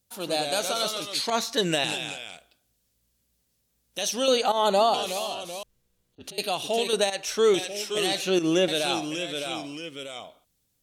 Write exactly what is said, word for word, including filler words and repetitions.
for that. that. That's, That's on us to trust in that. that. That's really on us. On, on, on. To take a hold take of that truth, that truth and actually live actually it out. Live it out. Live it out.